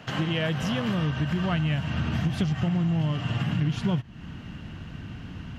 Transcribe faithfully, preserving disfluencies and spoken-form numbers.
четыре один, добивание, ну все же, по-моему, Вячеслав